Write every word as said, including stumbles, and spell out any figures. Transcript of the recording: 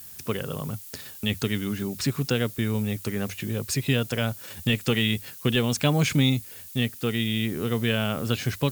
sporiadávame. Niektorí využijú psychoterapiu, niektorí navštívia psychiatra, niektorí chodia von s kamošmi, niektorí robia, začnú šport